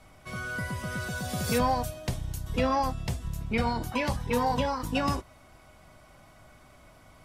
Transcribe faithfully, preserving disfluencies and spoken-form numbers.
よよよよよよ